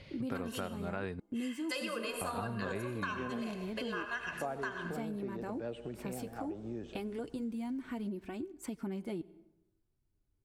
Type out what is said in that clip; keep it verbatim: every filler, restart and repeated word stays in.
pero claro, no era dinero. จะอยู่ในโซนส้มตำนั่นแหละเป็นร้านอาหารส้มตำ 자인이 마다오 사시코 앵글로 인디안 할인이프라인 사이코나이 자이